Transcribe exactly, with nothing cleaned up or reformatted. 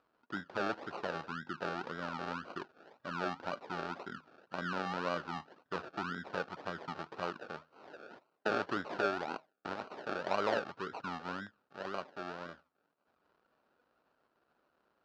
depoliticising debate around ownership and repatriation and normalising Western interpretations of culture. All be for that. I like the British Museum. I love the uh,